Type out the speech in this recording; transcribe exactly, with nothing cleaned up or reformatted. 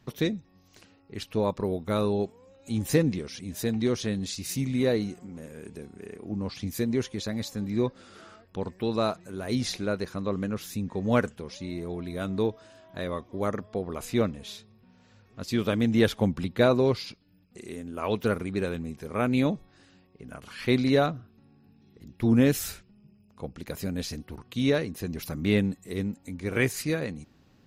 Esto ha provocado incendios, incendios en Sicilia y eh, unos incendios que se han extendido por toda la isla, dejando al menos cinco muertos y obligando a evacuar poblaciones. Han sido también días complicados en la otra ribera del Mediterráneo, en Argelia, en Túnez, complicaciones en Turquía, incendios también en Grecia, en